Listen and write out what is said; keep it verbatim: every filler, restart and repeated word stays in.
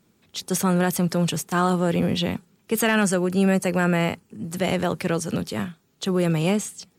Čiže to sa len vraciam k tomu, čo stále hovorím, že keď sa ráno zobudíme, tak máme dve veľké rozhodnutia. Čo budeme jesť